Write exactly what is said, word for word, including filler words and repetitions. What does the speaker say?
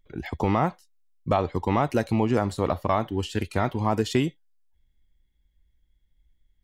الحكومات، بعض الحكومات، لكن موجود على مستوى الأفراد والشركات، وهذا شيء